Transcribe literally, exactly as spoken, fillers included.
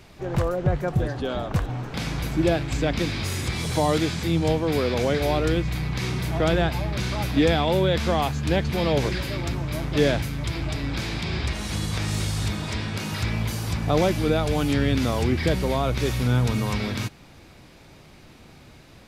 Gonna go right back up there. Nice job. See that second farthest seam over where the white water is? Try that. Yeah, all the way across. Next one over. Yeah. I like where that one you're in though. We catch a lot of fish in that one normally.